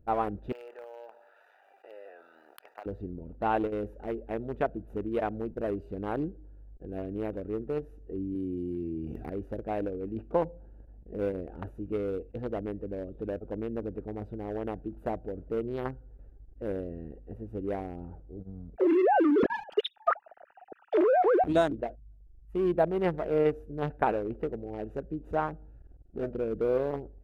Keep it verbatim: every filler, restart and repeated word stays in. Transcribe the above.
está Banchero, eh, está Los Inmortales, hay, hay mucha pizzería muy tradicional en la avenida Corrientes y ahí cerca del Obelisco, eh, así que eso también te lo, te lo recomiendo, que te comas una buena pizza porteña, eh, ese sería un plan. Sí, también es, es no es caro, ¿viste? Como al ser pizza, dentro de todo,